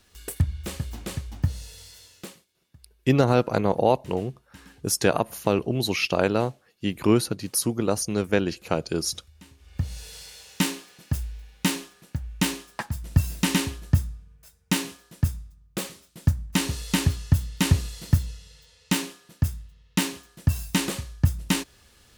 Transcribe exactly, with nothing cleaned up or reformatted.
Innerhalb einer Ordnung ist der Abfall umso steiler, je größer die zugelassene Welligkeit ist.